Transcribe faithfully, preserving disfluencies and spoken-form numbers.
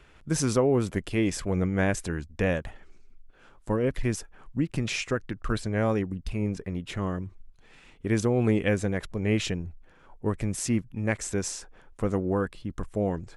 This is always the case when the master is dead, for if his reconstructed personality retains any charm, it is only as an explanation or conceived nexus for the work he performed.